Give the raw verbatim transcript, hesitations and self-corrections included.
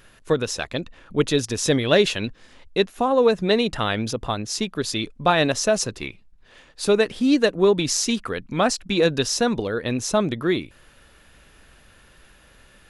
For the second, which is dissimulation, it followeth many times upon secrecy by a necessity, so that he that will be secret must be a dissembler in some degree.